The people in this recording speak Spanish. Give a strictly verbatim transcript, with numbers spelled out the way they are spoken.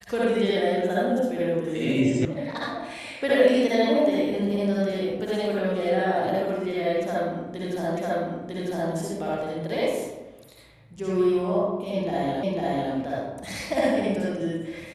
Cordillera de los Andes, pero pues, Sí, sí, pero literalmente en, en donde, pues en Colombia la, la cordillera de los, An- de los Andes, de los Andes se parte en tres. Yo vivo en la, en la de la mitad. Entonces,